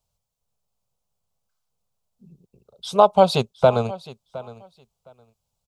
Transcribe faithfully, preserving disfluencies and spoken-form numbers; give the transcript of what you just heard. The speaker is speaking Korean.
수납할 수 있다는